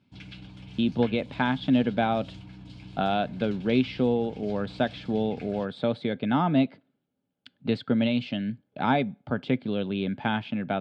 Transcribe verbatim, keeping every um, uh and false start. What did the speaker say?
People get passionate about uh, the racial or sexual or socioeconomic discrimination. I particularly am passionate about